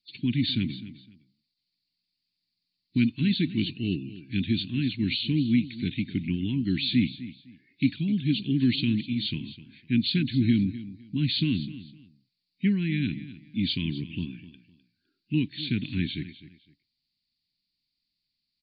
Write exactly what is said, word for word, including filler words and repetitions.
twenty-seven. When Isaac was old, and his eyes were so weak that he could no longer see, he called his older son Esau, and said to him, "My son." "Here I am," Esau replied. "Look," said Isaac,